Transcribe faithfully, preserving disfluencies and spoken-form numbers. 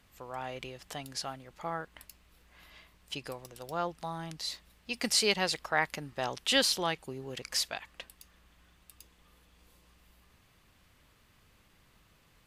variety of things on your part. If you go over to the weld lines, you can see it has a crack in the bell, just like we would expect.